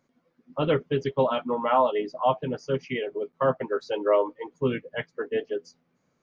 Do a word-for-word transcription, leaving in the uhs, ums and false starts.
Other physical abnormalities often associated with Carpenter syndrome include extra digits.